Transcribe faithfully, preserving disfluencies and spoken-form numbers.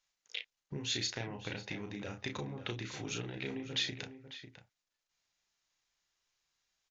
Un sistema operativo didattico molto diffuso nelle università.